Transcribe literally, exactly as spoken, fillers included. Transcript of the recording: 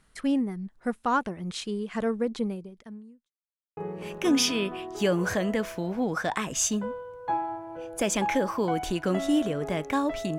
Between them, her father and she had originated a mutual. 更是永恒的服务和爱心，在向客户提供一流的高品